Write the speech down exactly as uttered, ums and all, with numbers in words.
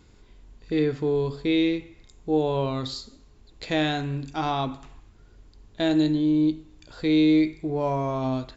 If he was canned up, and he would